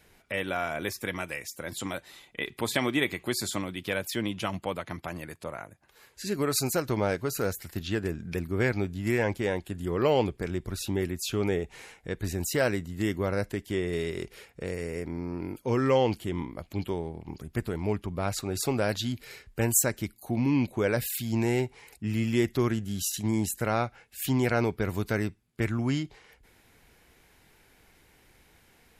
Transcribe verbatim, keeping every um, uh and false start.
è la, l'estrema destra. Insomma, eh, possiamo dire che queste sono dichiarazioni già un po' da campagna elettorale. Sì, sì, quello senz'altro, ma questa è la strategia del, del governo, di dire anche, anche di Hollande per le prossime elezioni eh, presidenziali, di dire guardate che eh, Hollande, che appunto, ripeto, è molto basso nei sondaggi, pensa che comunque alla fine gli elettori di sinistra finiranno per votare per lui,